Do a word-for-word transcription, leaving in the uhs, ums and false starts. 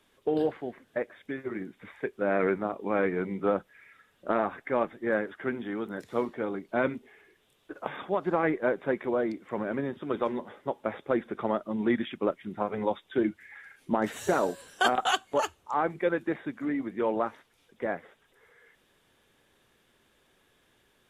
awful experience to sit there in that way. And, uh, oh, God, yeah, it was cringy, wasn't it? Toe curling. Um, what did I uh, take away from it? I mean, in some ways, I'm not, not best placed to comment on leadership elections, having lost two myself. uh, but I'm going to disagree with your last guest.